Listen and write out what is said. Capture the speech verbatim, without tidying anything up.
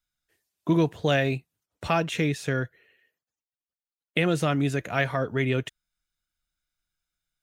Google Play, Podchaser, Amazon Music, iHeartRadio,